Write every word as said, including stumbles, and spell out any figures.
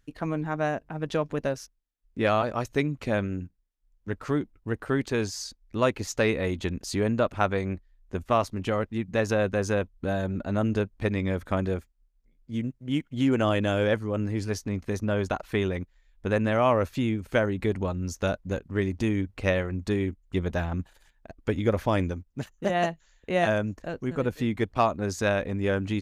come and have a have a job with us? Yeah, I, I think um, recruit recruiters, like estate agents, you end up having the vast majority. There's a there's a um, an underpinning of kind of you you you and I know, everyone who's listening to this knows that feeling. But then there are a few very good ones that that really do care and do give a damn. But you got to find them. Yeah, yeah. um, we've got a few good partners uh, in the O M G